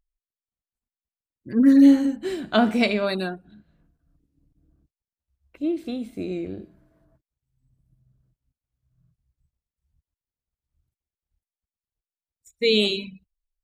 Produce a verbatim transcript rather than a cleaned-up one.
Ok, bueno. Qué difícil. Sí.